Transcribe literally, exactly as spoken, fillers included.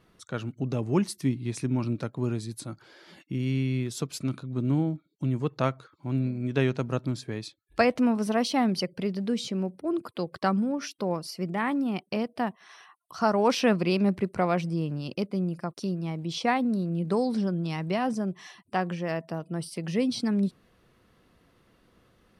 скажем, удовольствий, если можно так выразиться. И, собственно, как бы, ну, у него так, он не дает обратную связь. Поэтому возвращаемся к предыдущему пункту, к тому, что свидание — это хорошее времяпрепровождение. Это никакие не обещания, не должен, не обязан. Также это относится и к женщинам.